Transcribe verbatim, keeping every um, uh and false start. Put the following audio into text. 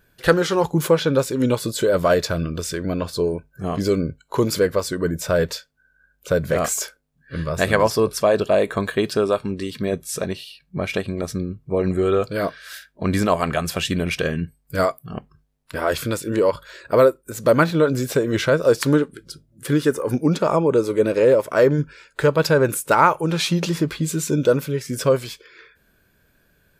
Ich kann mir schon auch gut vorstellen, das irgendwie noch so zu erweitern und das irgendwann noch so ja. wie so ein Kunstwerk, was so über die Zeit Zeit wächst. Ja, im ja ich habe auch so zwei, drei konkrete Sachen, die ich mir jetzt eigentlich mal stechen lassen wollen würde. Ja. Und die sind auch an ganz verschiedenen Stellen. Ja. Ja, ja ich finde das irgendwie auch, aber das, bei manchen Leuten sieht's ja irgendwie scheiße aus. Also zum Beispiel finde ich jetzt auf dem Unterarm oder so generell auf einem Körperteil, wenn es da unterschiedliche Pieces sind, dann finde ich, sieht's häufig